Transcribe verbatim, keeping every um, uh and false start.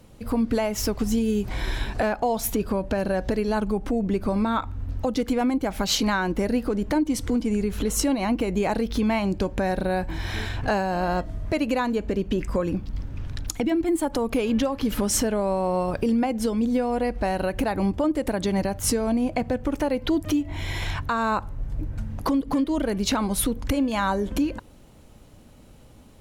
complesso, così eh, ostico per, per il largo pubblico, ma oggettivamente affascinante, ricco di tanti spunti di riflessione e anche di arricchimento per, eh, per i grandi e per i piccoli. Abbiamo pensato che i giochi fossero il mezzo migliore per creare un ponte tra generazioni e per portare tutti a con- condurre, diciamo, su temi alti